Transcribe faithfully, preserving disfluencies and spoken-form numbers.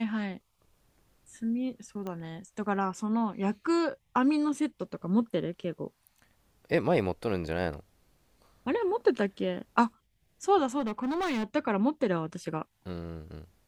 はい。炭、そうだね。だから、その焼く網のセットとか持ってる敬語？え、前持っとるんじゃないの？あれ持ってたっけ？あ、そうだそうだ。この前やったから持ってるわ、私が。うんうん